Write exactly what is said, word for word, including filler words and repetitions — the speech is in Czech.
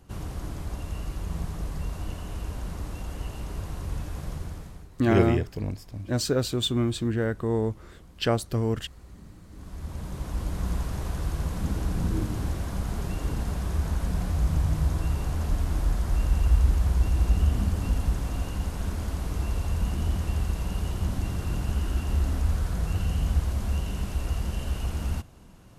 Já, Kdo ví, jak tohle stane. Já si asi osobně myslím, že jako část toho